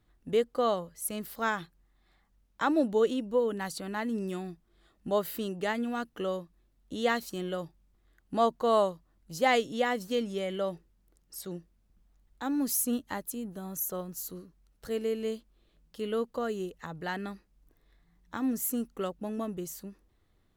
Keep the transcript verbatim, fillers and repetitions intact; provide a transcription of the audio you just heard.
Bekor Saint-Fra amubo Igbo national union mofin ganyua klo iyafien lo moko viai iyavielie lo su amusin ati danson su trelele kilokoye ablana amusin klo kpongpon besu